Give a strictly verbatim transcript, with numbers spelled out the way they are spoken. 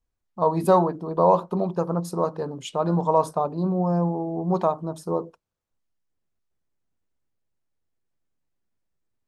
او يزود ويبقى وقت ممتع في نفس الوقت، يعني مش تعليم وخلاص، تعليم و- ومتعة في نفس الوقت.